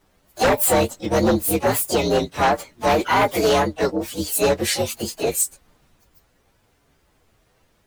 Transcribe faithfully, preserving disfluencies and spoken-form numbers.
Derzeit übernimmt Sebastian den Part, weil Adrian beruflich sehr beschäftigt ist.